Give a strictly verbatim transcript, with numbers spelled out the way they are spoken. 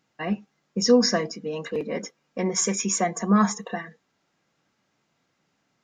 is also to be included in the city centre master plan.